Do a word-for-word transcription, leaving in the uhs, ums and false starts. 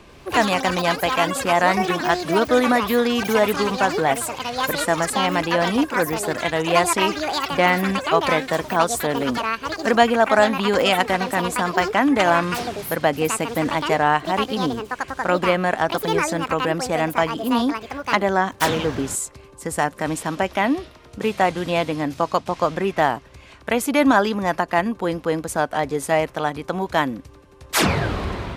Kami akan menyampaikan siaran Jumat dua puluh lima Juli dua ribu empat belas bersama saya Madioni, produser Era Wiase, dan operator Carl Sterling. Berbagai laporan V O A akan kami sampaikan dalam berbagai segmen acara hari ini. Programmer atau penyusun program siaran pagi ini adalah Ali Lubis. Sesaat kami sampaikan berita dunia dengan pokok-pokok berita. Presiden Mali mengatakan puing-puing pesawat Al Jazeera telah ditemukan.